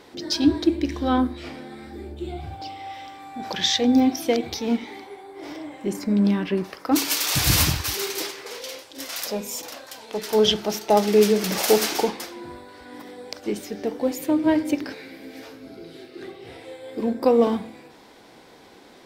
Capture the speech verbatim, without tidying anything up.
Печеньки пекла, украшения всякие. Здесь у меня рыбка. Сейчас попозже поставлю ее в духовку. Здесь вот такой салатик. Руккола.